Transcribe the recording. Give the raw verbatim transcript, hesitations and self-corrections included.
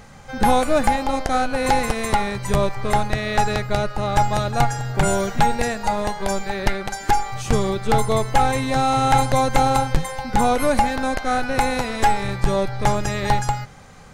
ধরো হেন কালে যতনের গাথা মালা পড়িলেন গলে সুযোগ পাইয়া গদা ধরো হেন কালে যতনে